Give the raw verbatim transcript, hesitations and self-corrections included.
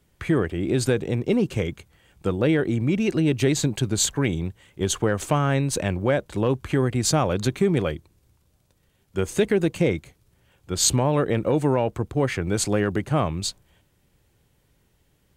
Purity is that in any cake, the layer immediately adjacent to the screen is where fines and wet, low-purity solids accumulate. The thicker the cake, the smaller in overall proportion this layer becomes,